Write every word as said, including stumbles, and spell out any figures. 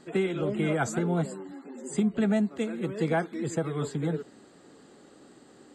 Lo que hacemos es simplemente entregar ese reconocimiento.